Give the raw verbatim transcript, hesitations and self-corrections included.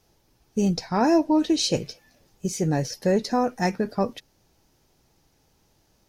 The entire watershed is the most fertile agricultural